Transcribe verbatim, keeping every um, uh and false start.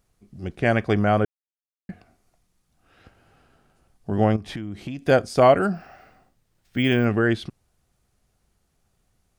mechanically mounted. We're going to heat that solder, feed it in a very small